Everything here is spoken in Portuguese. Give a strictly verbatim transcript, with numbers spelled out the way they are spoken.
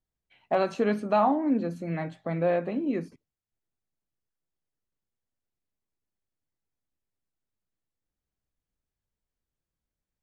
Ela tirou isso da onde, assim, né? Tipo, ainda tem isso.